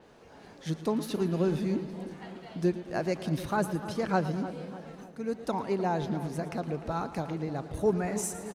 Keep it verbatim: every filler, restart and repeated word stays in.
Je tombe sur une revue de, avec une phrase de Pierre Rabhi, que le temps et l'âge ne vous accablent pas, car il est la promesse